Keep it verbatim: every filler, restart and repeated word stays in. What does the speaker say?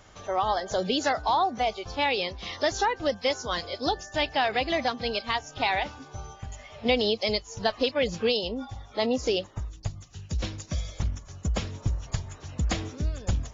And so these are all vegetarian. Let's start with this one. It looks like a regular dumpling. It has carrot underneath, and it's the paper is green. Let me see.